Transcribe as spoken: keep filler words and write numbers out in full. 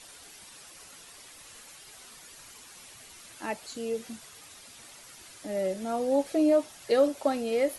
ativo. É, não, o Urfen eu, eu conheço,